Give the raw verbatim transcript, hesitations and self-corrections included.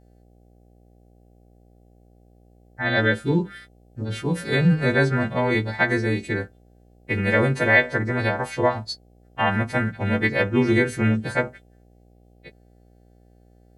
أنا بشوف بشوف إن لازما اه يبقى حاجة زي كده، إن لو أنت لعيبتك دي متعرفش بعض عامة وما بيتقابلوش غير في المنتخب